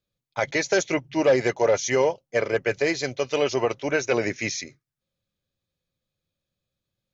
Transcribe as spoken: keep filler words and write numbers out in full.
Aquesta estructura i decoració es repeteix en totes les obertures de l'edifici.